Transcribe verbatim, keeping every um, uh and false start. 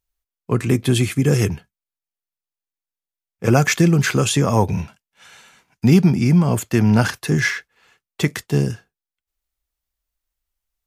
und legte sich wieder hin. Er lag still und schloss die Augen. Neben ihm auf dem Nachttisch tickte